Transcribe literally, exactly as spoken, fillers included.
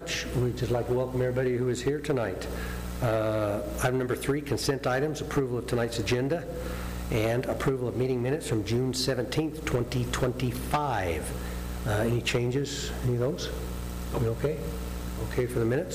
We'd just like to welcome everybody who is here tonight. Uh, item number three, consent items, approval of tonight's agenda, and approval of meeting minutes from June seventeenth, twenty twenty-five. Uh, any changes? Any of those? We okay? Okay for the minutes?